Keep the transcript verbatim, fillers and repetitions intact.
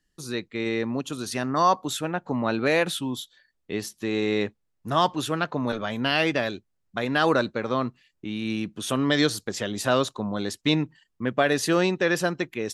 de que muchos decían, no, pues suena como al Versus, este, no, pues suena como el Binaural, Binaural, perdón, y pues son medios especializados como el Spin. Me pareció interesante que